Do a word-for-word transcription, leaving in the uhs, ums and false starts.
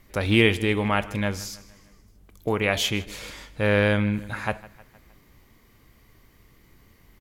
A Hír és Diego Martínez óriási, hát